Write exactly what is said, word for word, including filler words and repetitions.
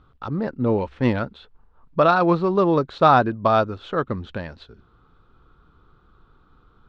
I meant no offense, but I was a little excited by the circumstances.